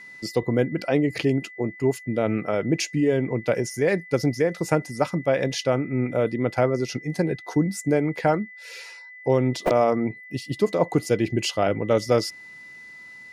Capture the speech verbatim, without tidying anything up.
das Dokument mit eingeklinkt und durften dann äh, mitspielen und da ist sehr, da sind sehr interessante Sachen bei entstanden, äh, die man teilweise schon Internetkunst nennen kann und ähm, ich, ich durfte auch kurzzeitig mitschreiben und das, das